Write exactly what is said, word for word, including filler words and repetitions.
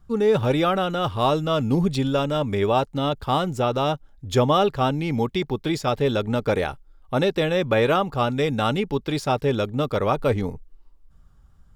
તેઓને હરિયાણાના હાલના નૂહ જિલ્લાના મેવાતના ખાનઝાદા જમાલ ખાનની મોટી પુત્રી સાથે લગ્ન કર્યા અને તેણે બૈરામ ખાનને નાની પુત્રી સાથે લગ્ન કરવા કહ્યું.